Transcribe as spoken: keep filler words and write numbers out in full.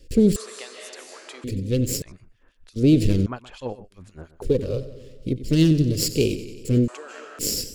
proofs against him were too convincing to leave him much hope of an acquittal. He planned an escape from Durance.